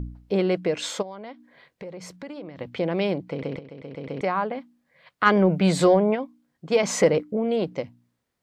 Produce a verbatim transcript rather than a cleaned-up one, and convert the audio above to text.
e le persone, per esprimere pienamente il potenziale, hanno bisogno di essere unite